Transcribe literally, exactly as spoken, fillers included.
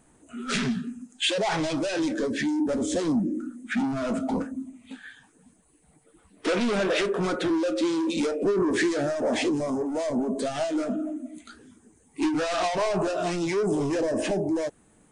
شرحنا ذلك في درسين فيما أذكر. تليها الحكمة التي يقول فيها رحمه الله تعالى: إذا أراد أن يظهر فضل